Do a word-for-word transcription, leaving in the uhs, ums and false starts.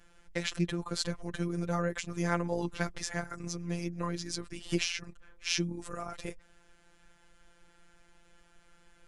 Ashley took a step or two in the direction of the animal, clapped his hands, and made noises of the hish and shoo variety.